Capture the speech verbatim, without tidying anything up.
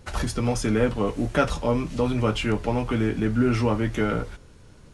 tristement célèbre où quatre hommes dans une voiture, pendant que les, les Bleus jouent avec, euh,